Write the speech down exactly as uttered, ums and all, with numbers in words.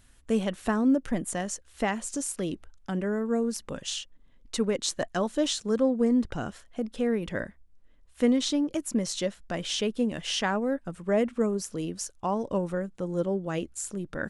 They had found the princess fast asleep under a rose bush, to which the elfish little wind puff had carried her, finishing its mischief by shaking a shower of red rose leaves all over the little white sleeper.